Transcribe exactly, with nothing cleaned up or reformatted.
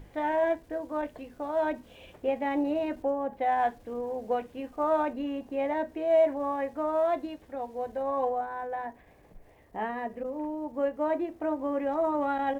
Царству гости ходь, еда не по царству гости ходить, еда первой годик прогодовала, а другой годик прогоревал,